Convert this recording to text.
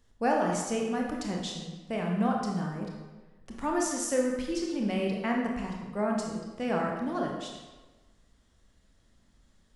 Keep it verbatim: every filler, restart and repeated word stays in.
Well, I state my pretension. They are not denied. The promises so repeatedly made and the patent granted, they are acknowledged.